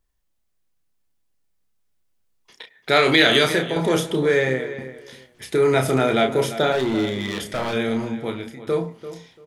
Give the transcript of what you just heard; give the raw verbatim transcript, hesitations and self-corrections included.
Claro, mira, yo hace poco estuve, estuve en una zona de la costa y estaba en un pueblecito